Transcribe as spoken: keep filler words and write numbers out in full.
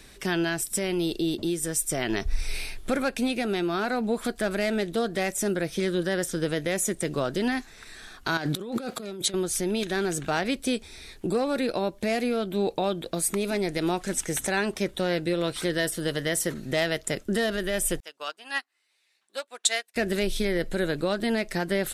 na sceni i iza scene. Prva knjiga memoara obuhvata vreme do decembra hiljadu devetsto devedesete. godine, a druga kojom ćemo se mi danas baviti govori o periodu od osnivanja Demokratske stranke, to je bilo hiljadu devetsto devedesete. godine, do početka dve hiljade prve. godine kada je